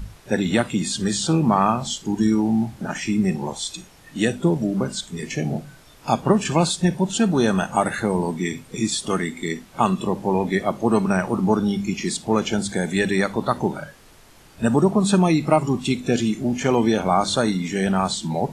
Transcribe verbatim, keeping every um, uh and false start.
Tedy jaký smysl má studium naší minulosti? Je to vůbec k něčemu? A proč vlastně potřebujeme archeology, historiky, antropology a podobné odborníky či společenské vědy jako takové? Nebo dokonce mají pravdu ti, kteří účelově hlásají, že je nás moc